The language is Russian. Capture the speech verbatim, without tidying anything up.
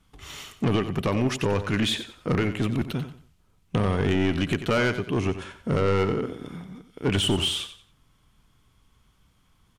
Но только потому, что открылись рынки сбыта. И для Китая это тоже ресурс.